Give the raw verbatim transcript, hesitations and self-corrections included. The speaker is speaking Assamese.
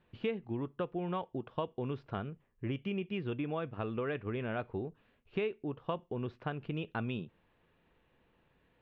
বিশেষ গুৰুত্বপূৰ্ণ উৎসৱ অনুষ্ঠান ৰীতি-নীতি যদি মই ভালদৰে ধৰি নাৰাখোঁ সেই উৎসৱ অনুষ্ঠানখিনি আমি